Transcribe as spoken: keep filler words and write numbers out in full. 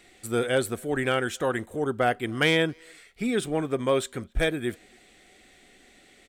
the, as the 49ers starting quarterback. And, man, he is one of the most competitive